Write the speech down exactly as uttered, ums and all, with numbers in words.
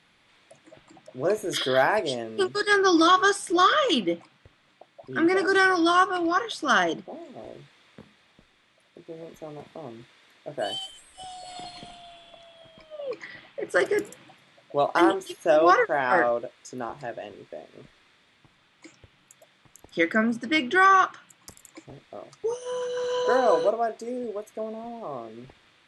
What is this dragon? You can go down the lava slide. You I'm gonna go down a lava water slide. Oh. It doesn't sound that fun. Okay. It's like a... Well, I'm so proud part. to not have anything. Here comes the big drop. Uh-oh. Girl, what do I do? What's going on?